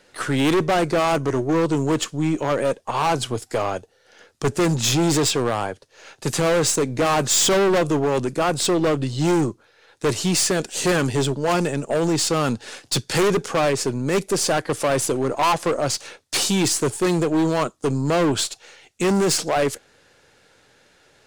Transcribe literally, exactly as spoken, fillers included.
created by God, but a world in which we are at odds with God. But then Jesus arrived to tell us that God so loved the world, that God so loved you, that he sent him, his one and only Son, to pay the price and make the sacrifice that would offer us peace, the thing that we want the most in this life.